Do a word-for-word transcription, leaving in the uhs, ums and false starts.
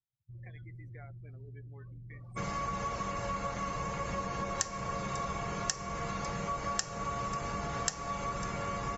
kind of get these guys playing a little bit more defense.